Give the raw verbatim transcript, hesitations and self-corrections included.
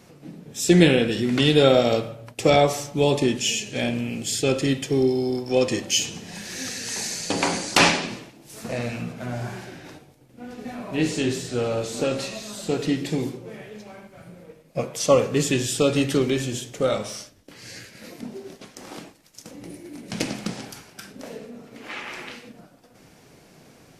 Similarly, you need a twelve voltage and thirty-two voltage. And uh, this is uh, thirty, thirty-two. Oh, sorry, this is thirty-two, this is twelve.